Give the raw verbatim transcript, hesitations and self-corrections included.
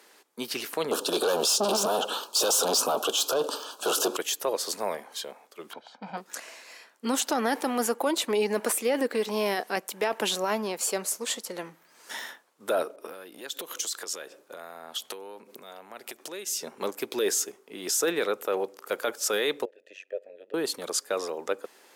Не телефоне. В Телеграме сидеть, знаешь, вся страница надо прочитать. Во-первых, ты прочитал, осознал и все, отрубился. Угу. Ну что, на этом мы закончим. И напоследок, вернее, от тебя пожелания всем слушателям. Да, я что хочу сказать, что маркетплейсы, маркетплейсы и селлер – это вот как акция Apple в две тысячи пятом году, я сегодня рассказывал, да,